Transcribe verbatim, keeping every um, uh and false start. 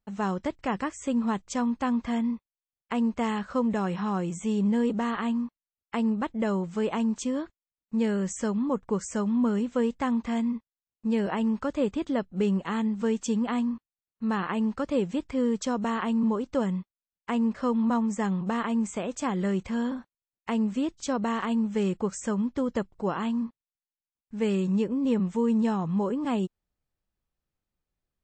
vào tất cả các sinh hoạt trong tăng thân. Anh ta không đòi hỏi gì nơi ba anh. Anh bắt đầu với anh trước. Nhờ sống một cuộc sống mới với tăng thân. Nhờ anh có thể thiết lập bình an với chính anh. Mà anh có thể viết thư cho ba anh mỗi tuần. Anh không mong rằng ba anh sẽ trả lời thơ. Anh viết cho ba anh về cuộc sống tu tập của anh. Về những niềm vui nhỏ mỗi ngày.